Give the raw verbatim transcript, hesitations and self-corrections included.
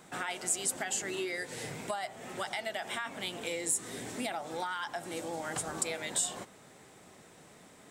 high disease pressure year, but what ended up happening is we had a lot of navel orange worm damage.